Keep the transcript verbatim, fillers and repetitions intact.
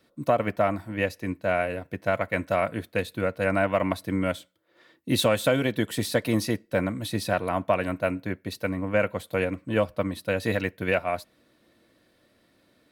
tarvitaan viestintää ja pitää rakentaa yhteistyötä ja näin varmasti myös isoissa yrityksissäkin sitten sisällä on paljon tämän tyyppistä niin kuin verkostojen johtamista ja siihen liittyviä haasteita.